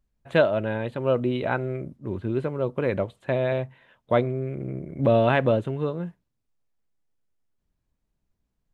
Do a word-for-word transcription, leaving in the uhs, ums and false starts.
chợ này, xong rồi đi ăn đủ thứ, xong rồi có thể đọc xe quanh bờ hai bờ sông Hương ấy.